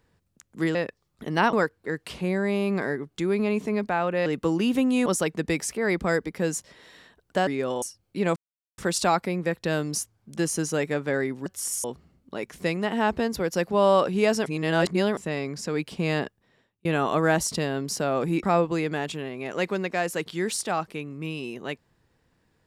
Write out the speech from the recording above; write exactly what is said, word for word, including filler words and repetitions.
really and that or, or caring or doing anything about it. Really believing you was like the big scary part, because that's real. You know, for stalking victims, this is like a very real, like thing that happens where it's like, well, he hasn't seen another thing, so we can't, you know, arrest him. So he's probably imagining it. Like when the guy's like, you're stalking me. Like,